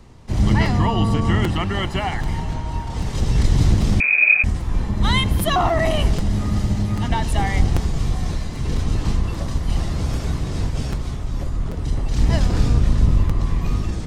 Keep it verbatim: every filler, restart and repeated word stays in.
The control center is under attack. I'm sorry! I'm not sorry.